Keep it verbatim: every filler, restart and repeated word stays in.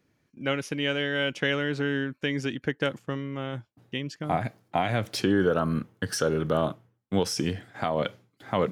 notice any other uh, trailers or things that you picked up from uh, Gamescom? I I have two that I'm excited about. We'll see how it how it